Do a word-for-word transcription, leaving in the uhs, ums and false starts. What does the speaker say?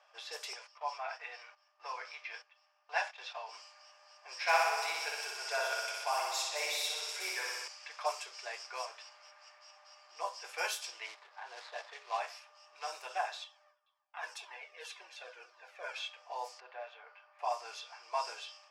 the city of Qoma in Lower Egypt, left his home and traveled deep into the desert to find space and freedom to contemplate God. Not the first to lead an ascetic life, nonetheless, Antony is considered the first of the desert fathers and mothers.